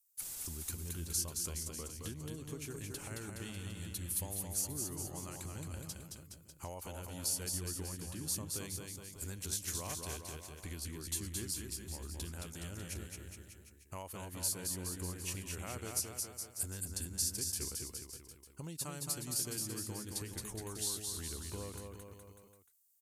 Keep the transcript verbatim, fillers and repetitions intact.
really committed to something, but didn't really put your entire being into following through on that commitment. How often have you said you were going to do something and then just dropped it because you were too busy or didn't have the energy? How often have you said you were going to change your habits and then didn't stick to it? How many times have you said you were going to take a course, read a book,